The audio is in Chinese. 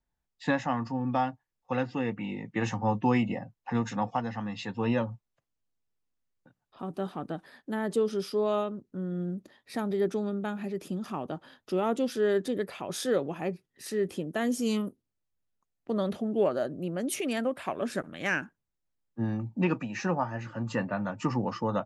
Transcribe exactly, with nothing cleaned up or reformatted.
现在上了中文班，回来作业比别的小朋友多一点，他就只能花在上面写作业了。好的，好的，那就是说，嗯，上这个中文班还是挺好的，主要就是这个考试，我还是挺担心不能通过的。你们去年都考了什么呀？嗯，那个笔试的话还是很简单的，就是我说的，